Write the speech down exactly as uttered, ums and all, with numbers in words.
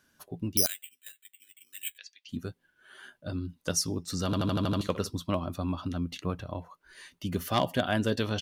gucken, die Perspektive, die Menschperspektive, ähm, das so zusammen. Ich glaube, das muss man auch einfach machen, damit die Leute auch die Gefahr auf der einen Seite verstehen,